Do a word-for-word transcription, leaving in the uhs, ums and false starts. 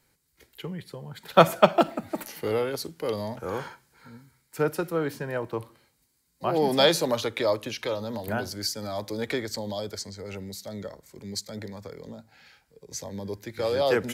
Čo mi chcel, máš teraz? Ferrari je super, no. Jo. Co je tvoj vysnený auto? Máš no, nejsem až taký autičkár a nemám vôbec vysnené auto. Niekedy, keď som mal malý, tak som si hovoril, že Mustanga, Mustangy ma tak, one, sa ma dotýkali. Ja,